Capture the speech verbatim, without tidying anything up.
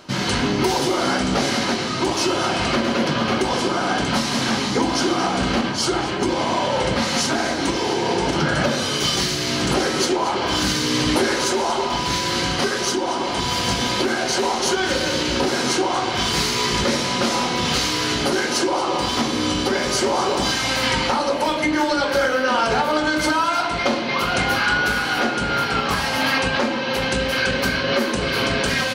How the fuck you doing up there tonight? Having a good time?